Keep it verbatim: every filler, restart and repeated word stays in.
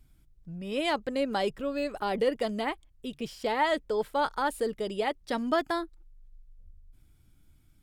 में अपने microwave order कन्नै इक शैल तोह्फा हासल करियै चंभत आं।